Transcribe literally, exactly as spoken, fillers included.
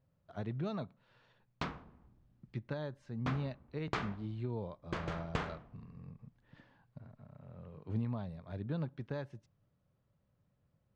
А ребенок питается не этим ее э, э, вниманием, а ребенок питается